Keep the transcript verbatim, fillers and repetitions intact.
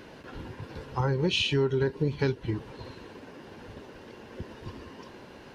I wish you'd let me help you.